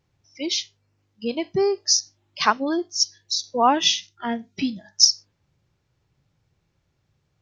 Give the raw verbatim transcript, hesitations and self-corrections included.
fish, guinea pigs, camelids, squash, and peanuts.